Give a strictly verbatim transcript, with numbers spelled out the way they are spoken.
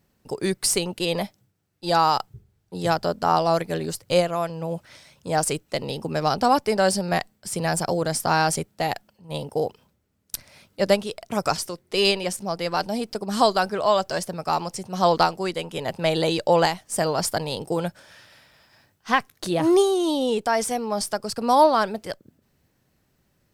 yksinkin ja, ja tota, Laurikin oli just eronnut ja sitten niin kuin me vaan tavattiin toisemme sinänsä uudestaan ja sitten niin kuin jotenkin rakastuttiin ja sitten me oltiin vaan, että no hitto, kun me halutaan kyllä olla toistemmekaan, mutta sitten me halutaan kuitenkin, että meillä ei ole sellaista niin kuin häkkiä. Niin, tai semmoista, koska me ollaan, me t-